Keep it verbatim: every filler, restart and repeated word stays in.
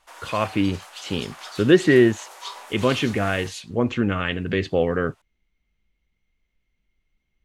coffee team. So this is a bunch of guys, one through nine in the baseball order,